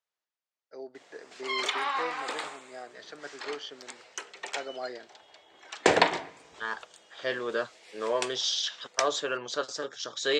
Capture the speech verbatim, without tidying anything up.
وبت... بينتهي ما بينهم يعني عشان ما تزهقش من حاجة معينة. آه. حلو ده ان هو مش حاصر المسلسل في شخصية